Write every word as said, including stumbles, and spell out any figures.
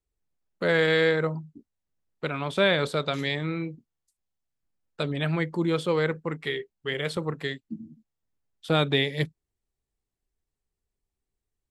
pero, pero no sé, o sea, también, también es muy curioso ver porque, ver eso porque, o sea, de,